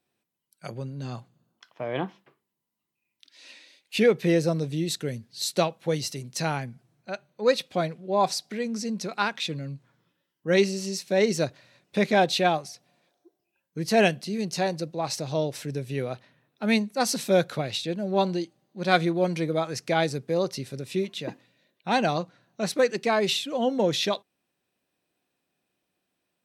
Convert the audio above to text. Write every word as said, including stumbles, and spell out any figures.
I wouldn't know. Fair enough. Q appears on the view screen. Stop wasting time. At which point, Worf springs into action and raises his phaser. Picard shouts, Lieutenant, do you intend to blast a hole through the viewer? I mean, that's a fair question, and one that would have you wondering about this guy's ability for the future. I know. Let's make the guy sh- almost shot